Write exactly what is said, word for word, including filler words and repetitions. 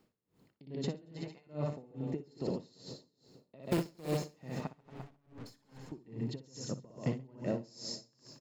In the challenging era for retail stores, Apple stores have higher square foot than just about anyone else.